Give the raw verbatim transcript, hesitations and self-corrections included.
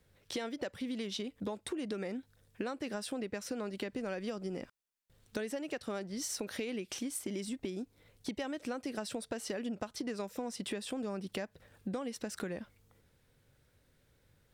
qui invite à privilégier, dans tous les domaines, l'intégration des personnes handicapées dans la vie ordinaire. Dans les années quatre-vingt-dix, sont créés les C L I S et les U P I, qui permettent l'intégration spatiale d'une partie des enfants en situation de handicap dans l'espace scolaire.